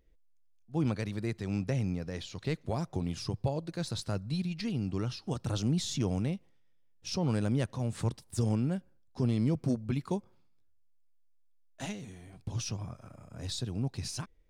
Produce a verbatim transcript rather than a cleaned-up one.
Voi magari vedete un Danny adesso che è qua con il suo podcast, sta dirigendo la sua trasmissione, sono nella mia comfort zone con il mio pubblico e posso essere uno che sa